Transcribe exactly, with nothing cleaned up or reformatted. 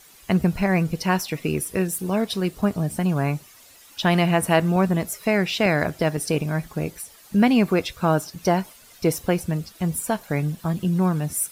And comparing catastrophes is largely pointless anyway. China has had more than its fair share of devastating earthquakes, many of which caused death, displacement, and suffering on enormous